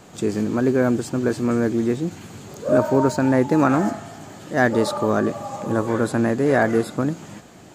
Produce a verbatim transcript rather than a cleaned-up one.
చేసింది. మళ్ళీ ఇక్కడ కనిపిస్తున్న ప్లస్ సింబల్ మీద క్లిక్ చేసి ఇలా ఫొటోస్ అన్నీ అయితే మనం యాడ్ చేసుకోవాలి. ఇలా ఫొటోస్ అన్నీ అయితే యాడ్ చేసుకొని